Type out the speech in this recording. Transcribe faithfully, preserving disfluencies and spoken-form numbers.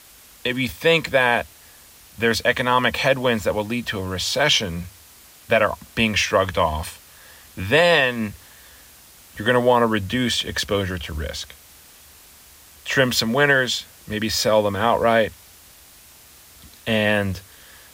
if you think that there's economic headwinds that will lead to a recession that are being shrugged off, then you're going to want to reduce exposure to risk. Trim some winners, maybe sell them outright, and